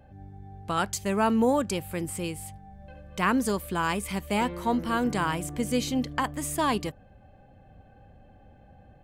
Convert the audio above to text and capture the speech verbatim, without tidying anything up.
But there are more differences. Damselflies have their compound eyes positioned at the side of